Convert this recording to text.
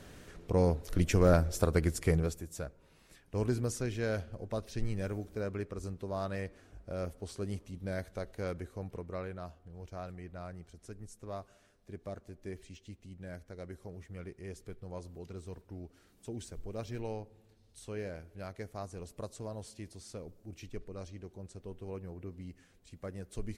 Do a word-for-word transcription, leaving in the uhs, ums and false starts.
pro klíčové strategické investice. Dohodli jsme se, že opatření NERVu, které byly prezentovány v posledních týdnech, tak bychom probrali na mimořádném jednání předsednictva tripartity v příštích týdnech, tak abychom už měli i zpětnou vazbu od rezortů, co už se podařilo, co je v nějaké fázi rozpracovanosti, co se určitě podaří do konce tohoto volebního období, případně co bychom